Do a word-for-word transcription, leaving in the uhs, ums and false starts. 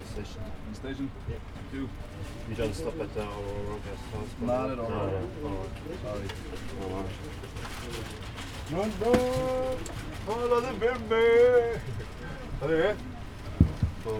Station. Station? Yeah. Do. You don't stop at the Aurora guest house? Not at all. No, no. Oh, sorry. Oh, run, run! Follow the baby! Are you here? Cool.